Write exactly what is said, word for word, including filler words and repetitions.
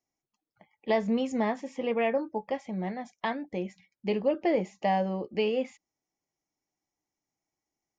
Las mismas se celebraron pocas semanas antes del golpe de estado de ese